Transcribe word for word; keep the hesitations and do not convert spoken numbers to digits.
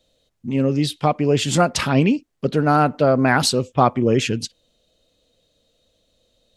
You know, these populations are not tiny, but they're not uh, massive populations.